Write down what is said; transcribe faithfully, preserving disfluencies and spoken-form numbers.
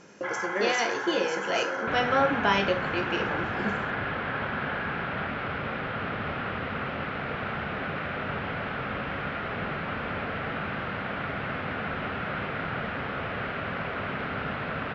Yeah, he is. Like, my mom buy the kueh peng from him.